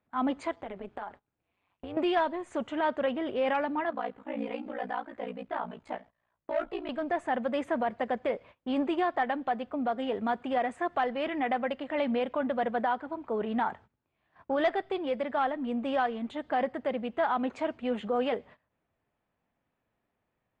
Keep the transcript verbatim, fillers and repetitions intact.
அமைச்சர் தெரிவித்தார். இந்தியாவில் சுற்றுலாத்துறையில் ஏராளமான வாய்ப்புகள் நிறைந்துள்ளதாக தெரிவித்த அமைச்சர், போட்டி மிகுந்த சர்வதேச வர்த்தகத்தில் இந்தியா தடம் பதிக்கும் வகையில் மத்திய அரசு பல்வேறு நடவடிக்கைகளை மேற்கொண்டு வருவதாகவும் கூறினார். உலகத்தின் எதிர்காலம் இந்தியா என்று கருத்து தெரிவித்த அமைச்சர் பியூஷ் கோயல்,